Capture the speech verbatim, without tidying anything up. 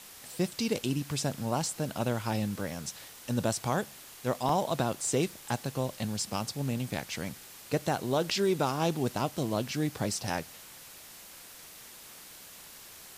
fifty to eighty percent less than other high-end brands. And the best part? They're all about safe, ethical, and responsible manufacturing. Get that luxury vibe without the luxury price tag.